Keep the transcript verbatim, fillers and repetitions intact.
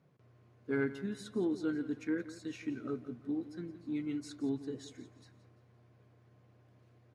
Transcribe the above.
There are two schools under the jurisdiction of the Bulletin Union School District.